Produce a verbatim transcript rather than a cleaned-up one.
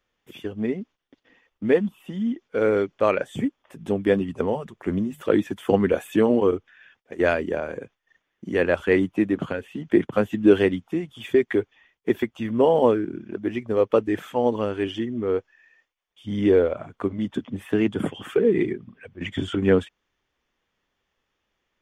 confirmé, même si euh, par la suite, donc bien évidemment, donc le ministre a eu cette formulation, euh, il y a, il y a, il y a la réalité des principes et le principe de réalité qui fait que effectivement, euh, la Belgique ne va pas défendre un régime euh, qui euh, a commis toute une série de forfaits, et la Belgique se souvient aussi